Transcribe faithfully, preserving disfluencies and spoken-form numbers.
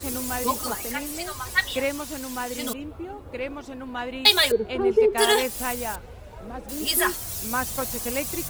en un Madrid sostenible, creemos en un Madrid limpio, creemos en un Madrid en el que cada vez haya más bicis, más coches eléctricos.